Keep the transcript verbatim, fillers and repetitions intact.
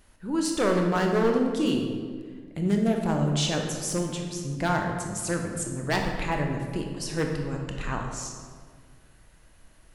Who has stolen my golden key?" And then there followed shouts of soldiers and guards and servants, and the rapid pattern of feet was heard throughout the palace.